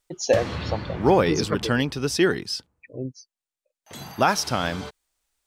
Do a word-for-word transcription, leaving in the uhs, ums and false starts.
It says something. Roy is returning to the series. Last time,